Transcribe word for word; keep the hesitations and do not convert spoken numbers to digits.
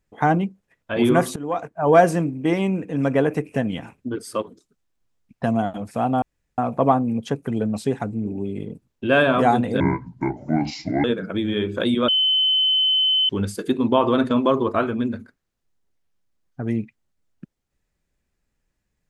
روحاني، وفي ايوه نفس الوقت اوازن بين المجالات التانية. بالظبط. تمام. فانا طبعا متشكر للنصيحة دي، لا يا عبد انت ويعني إيه، خير يا حبيبي في اي وقت، ونستفيد من بعض، وانا كمان برضه بتعلم منك. حبيبي.